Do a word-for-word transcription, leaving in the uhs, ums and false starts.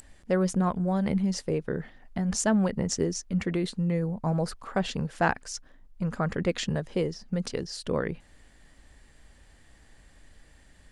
there was not one in his favor, and some witnesses introduced new, almost crushing facts in contradiction of his, Mitya's, story.